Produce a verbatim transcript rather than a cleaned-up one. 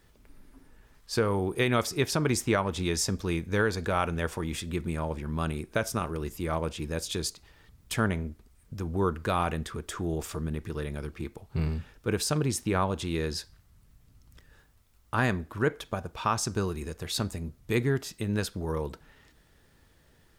So, you know, if, if somebody's theology is simply, there is a God and therefore you should give me all of your money, that's not really theology. That's just turning the word God into a tool for manipulating other people. Mm. But if somebody's theology is, I am gripped by the possibility that there's something bigger in this world